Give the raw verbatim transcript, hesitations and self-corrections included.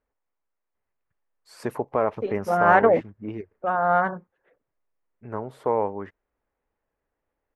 Se você for parar pra Sim, pensar claro, hoje em dia, claro. não só hoje